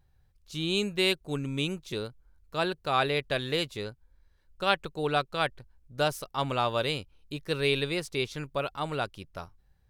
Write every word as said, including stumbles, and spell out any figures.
चीन दे कुनमिंग च कल्ल काले टल्ले च घट्ट कोला घट्ट दस हमलावरें इक रेलवे स्टेशन पर हमला कीता।